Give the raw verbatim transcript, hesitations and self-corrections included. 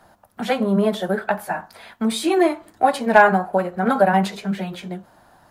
уже не имеет живых отца. Мужчины очень рано уходят, намного раньше, чем женщины.